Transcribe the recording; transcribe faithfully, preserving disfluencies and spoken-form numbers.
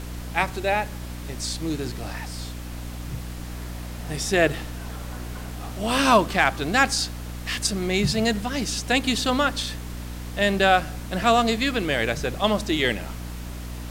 After that, it's smooth as glass. They said, wow, Captain, that's that's amazing advice. Thank you so much. And uh, and how long have you been married? I said, almost a year now.